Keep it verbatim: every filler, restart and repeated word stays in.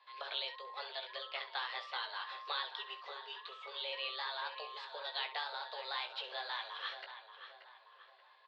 भर ले तो अंदर दिल कहता है साला, माल की भी खूबी तू सुन ले रे लाला, तो इसको लगा डाला तो लाइफ चिंगा लाला।